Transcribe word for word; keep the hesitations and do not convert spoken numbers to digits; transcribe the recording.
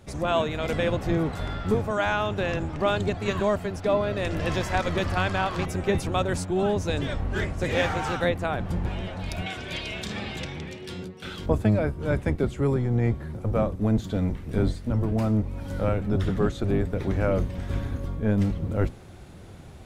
as well, you know, to be able to move around and run, get the endorphins going, and, and just have a good time out, meet some kids from other schools, and it's a, it's a great time. Well, the thing I, I think that's really unique about Winston is, number one, uh, the diversity that we have in our